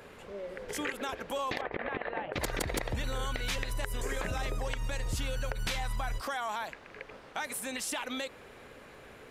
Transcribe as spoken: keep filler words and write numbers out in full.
Shooters not the ball, watch the nightlight. Nigga, I'm the illest, that's in real life. Boy, you better chill, don't get gassed by the crowd hype. I can send a shot to make